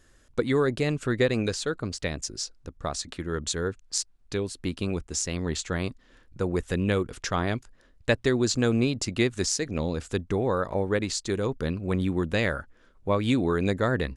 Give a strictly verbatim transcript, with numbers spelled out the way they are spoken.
"But you're again forgetting the circumstances," the prosecutor observed, still speaking with the same restraint, though with a note of triumph, "that there was no need to give the signal if the door already stood open when you were there, while you were in the garden.